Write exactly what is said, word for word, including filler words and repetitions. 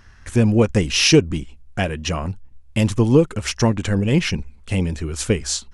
them what they should be," added John, and the look of strong determination came into his face.